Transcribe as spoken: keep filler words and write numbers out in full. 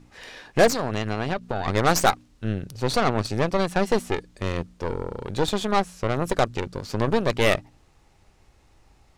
ラジオをね、ななひゃっぽん上げました。うん。そしたらもう自然とね、再生数、えー、っと、上昇します。それはなぜかっていうと、その分だけ、